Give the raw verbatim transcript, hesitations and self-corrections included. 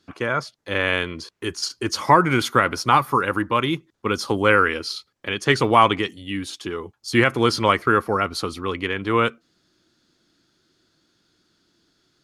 podcast, and it's it's hard to describe. It's not for everybody, but it's hilarious, and it takes a while to get used to. So you have to listen to like three or four episodes to really get into it.